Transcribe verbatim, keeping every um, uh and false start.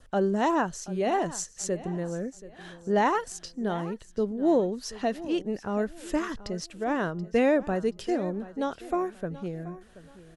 Alas, yes, said the miller. Last night the wolves have eaten our fattest ram there by the kiln not far from here.